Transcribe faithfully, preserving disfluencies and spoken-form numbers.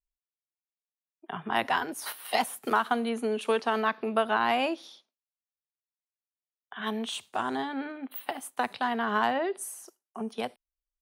Nochmal ganz festmachen, diesen Schulter-Nackenbereich. Anspannen, fester kleiner Hals. Und jetzt